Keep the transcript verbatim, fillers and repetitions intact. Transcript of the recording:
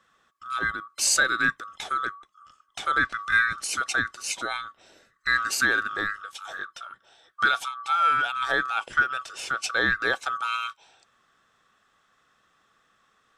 I decided to turn it, turn it in such a strong and decided to make it a hit. But if I do, and I hate my freedom to such a day, there can be